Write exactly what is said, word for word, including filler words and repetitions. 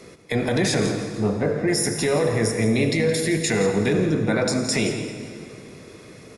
In addition, the victory secured his immediate future within the Benetton team.